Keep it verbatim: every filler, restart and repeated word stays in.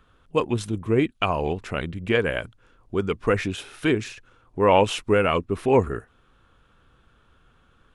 What was the great owl trying to get at when the precious fish were all spread out before her?